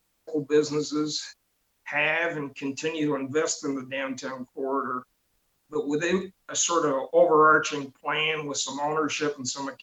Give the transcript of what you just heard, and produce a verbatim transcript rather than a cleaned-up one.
businesses have and continue to invest in the downtown corridor, but within a sort of overarching plan with some ownership and some